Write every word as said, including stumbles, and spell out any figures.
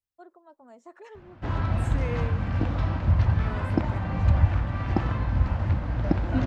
Cúrcuma con esa cúrcuma. Sí.